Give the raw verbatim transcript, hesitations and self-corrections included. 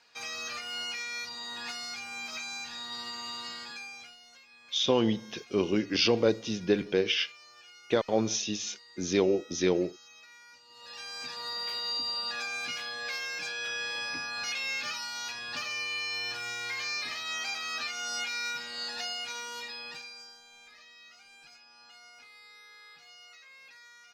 cent huit rue Jean-Baptiste Delpech, quarante-six, zéro zéro.